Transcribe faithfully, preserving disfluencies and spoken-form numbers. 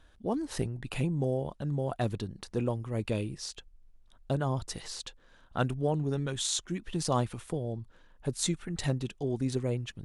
One thing became more and more evident the longer I gazed. An artist, and one with a most scrupulous eye for form, had superintended all these arrangements.